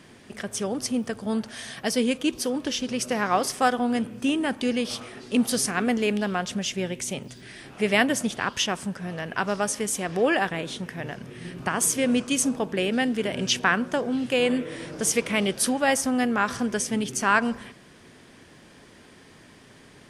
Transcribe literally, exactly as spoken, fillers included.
Migrationshintergrund. Also hier gibt es unterschiedlichste Herausforderungen, die natürlich im Zusammenleben dann manchmal schwierig sind. Wir werden das nicht abschaffen können, aber was wir sehr wohl erreichen können, dass wir mit diesen Problemen wieder entspannter umgehen, dass wir keine Zuweisungen machen, dass wir nicht sagen,